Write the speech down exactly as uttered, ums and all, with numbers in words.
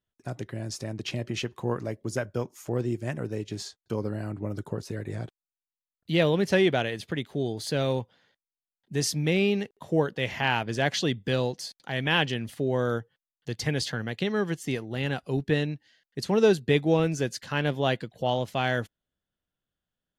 at the grandstand, the championship court, like was that built for the event or they just build around one of the courts they already had? Yeah, well, let me tell you about it. It's pretty cool. So this main court they have is actually built, I imagine, for the tennis tournament. I can't remember if it's the Atlanta Open. It's one of those big ones that's kind of like a qualifier